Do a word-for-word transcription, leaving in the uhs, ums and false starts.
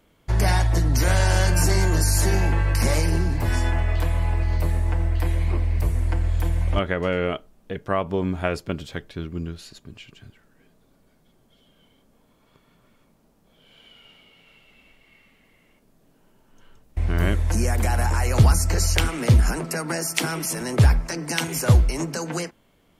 Got the drugs in the suitcase. Okay, wait, wait. A problem has been detected. Windows suspension. Alright. Yeah, I got an ayahuasca shaman, Hunter S. Thompson, and Doctor Gonzo in the whip.